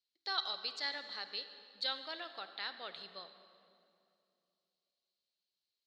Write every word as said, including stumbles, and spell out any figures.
ତ ଅବିଚାର ଭାବେ ଜଙ୍ଗଲ କଟା ବଢ଼ିବ।